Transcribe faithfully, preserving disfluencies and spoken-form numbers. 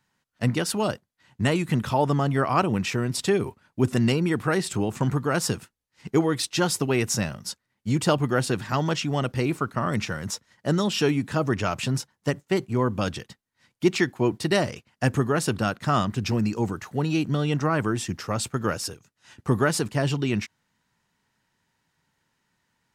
And guess what? Now you can call them on your auto insurance too with the Name Your Price tool from Progressive. It works just the way it sounds. You tell Progressive how much you want to pay for car insurance, and they'll show you coverage options that fit your budget. Get your quote today at Progressive dot com to join the over twenty-eight million drivers who trust Progressive. Progressive Casualty Insurance.